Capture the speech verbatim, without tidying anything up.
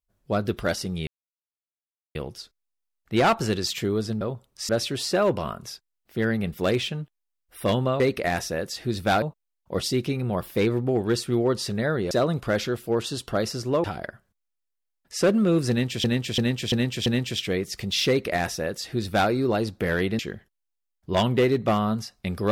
while depressing yields. The opposite is true as investors sell bonds, fearing inflation, FOMO, fake assets whose value, or seeking a more favorable risk-reward scenario. Selling pressure forces prices low higher. Sudden moves in interest and interest and interest and interest and interest rates can shake assets whose value lies buried in nature. Long-dated bonds and growth